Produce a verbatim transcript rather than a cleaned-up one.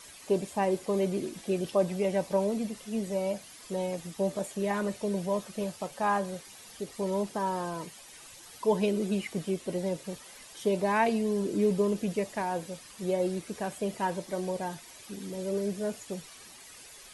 que ele sai quando ele, que ele pode viajar para onde ele quiser, né? Vão passear, mas quando volta tem a sua casa, tipo, não tá correndo risco de, por exemplo, chegar e o, e o dono pedir a casa, e aí ficar sem casa para morar, mais ou menos assim.